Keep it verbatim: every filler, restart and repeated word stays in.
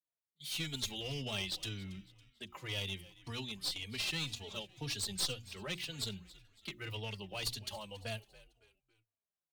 humans will always do the creative brilliance here. Machines will help push us in certain directions and get rid of a lot of the wasted time on that.